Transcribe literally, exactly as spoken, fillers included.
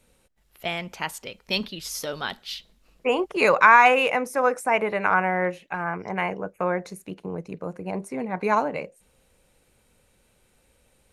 Fantastic. Thank you so much. Thank you. I am so excited and honored, um, and I look forward to speaking with you both again soon. Happy holidays.